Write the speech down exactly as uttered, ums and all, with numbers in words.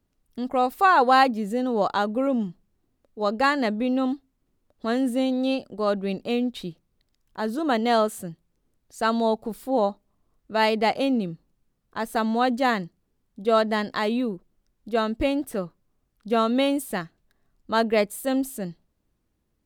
Nkurɔfo a wɔagye dzin wɔ agoro mu wɔ Ghana binom hɔn dzin nye Godwin Antwi, Azumah Nelson, Samuel Kufuor, Victor Enim, Asamoah Gyan, Jordan Ayew, John Pentel, John Mensah, Margaret Simpson.